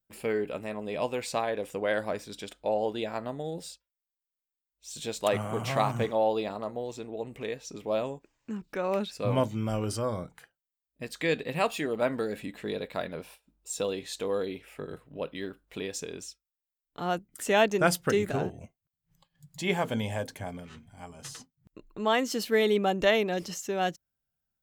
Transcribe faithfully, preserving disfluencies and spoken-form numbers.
food, and then on the other side of the warehouse is just all the animals. It's just like uh-huh. we're trapping all the animals in one place as well. Oh god. So modern Noah's Ark. It's good. It helps you remember if you create a kind of silly story for what your place is. Uh see I didn't That's pretty do cool. That. Do you have any headcanon, Alice? Mine's just really mundane. I just imagine